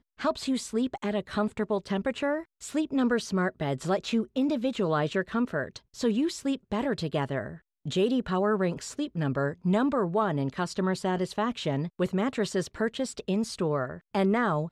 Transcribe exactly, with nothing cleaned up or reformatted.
helps you sleep at a comfortable temperature. Sleep Number smart beds let you individualize your comfort, so you sleep better together. J D Power ranks Sleep Number number one in customer satisfaction with mattresses purchased in-store. And now,